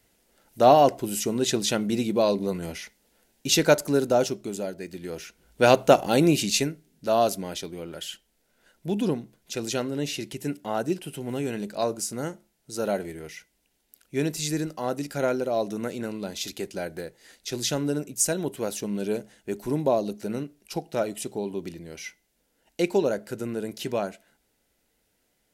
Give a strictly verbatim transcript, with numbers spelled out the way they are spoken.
Daha alt pozisyonda çalışan biri gibi algılanıyor. İşe katkıları daha çok göz ardı ediliyor ve hatta aynı iş için daha az maaş alıyorlar. Bu durum çalışanların şirketin adil tutumuna yönelik algısına zarar veriyor. Yöneticilerin adil kararları aldığına inanılan şirketlerde çalışanların içsel motivasyonları ve kurum bağlılıklarının çok daha yüksek olduğu biliniyor. Ek olarak kadınların kibar,